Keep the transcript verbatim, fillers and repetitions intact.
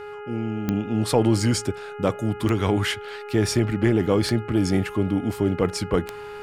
um, um saudosista da cultura gaúcha, que é sempre bem legal e sempre presente quando o Fone participa aqui.